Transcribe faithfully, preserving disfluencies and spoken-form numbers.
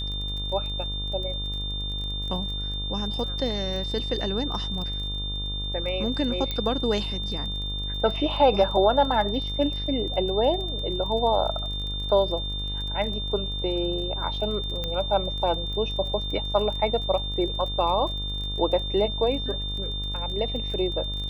واحدة، تمام. اه وهنحط إمم. آه، فلفل ألوان أحمر، تمام، ممكن نحط ماشي. برضو واحد يعني. طب في حاجة، وهن... هو أنا ما عنديش فلفل ألوان اللي هو طازة، عندي كنت عشان يعني مثلًا ما استخدمتوش فخُفت يحصل له حاجة، فرُحت مقطّعاه وغسلاه كويس ورُحت م عاملاه في الفريزر،